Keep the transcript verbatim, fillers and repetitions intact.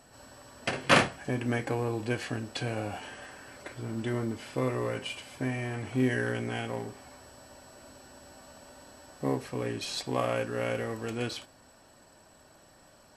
I had to make a little different because uh, I'm doing the photo etched fan here, and that'll hopefully slide right over this